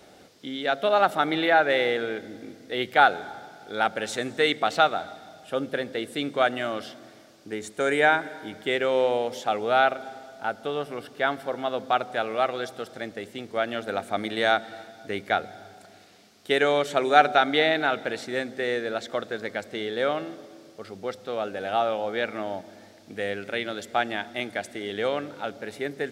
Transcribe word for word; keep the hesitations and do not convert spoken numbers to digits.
Y a toda la familia de I C A L, la presente y pasada. Son treinta y cinco años de historia y quiero saludar a todos los que han formado parte a lo largo de estos treinta y cinco años de la familia de I C A L. Quiero saludar también al presidente de las Cortes de Castilla y León, por supuesto al delegado del Gobierno del Reino de España en Castilla y León, al presidente del